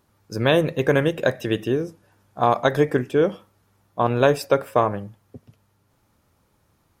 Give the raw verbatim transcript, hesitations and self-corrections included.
The main economic activities are agriculture and livestock farming.